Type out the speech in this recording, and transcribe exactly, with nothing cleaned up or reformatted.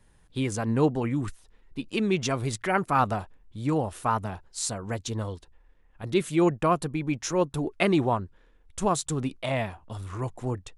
He is a noble youth, the image of his grandfather, your father, Sir Reginald. And if your daughter be betrothed to anyone, 'twas to the heir of Rookwood.